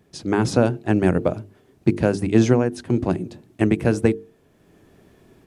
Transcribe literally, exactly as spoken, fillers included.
Massah and Meribah, because the Israelites complained, and because they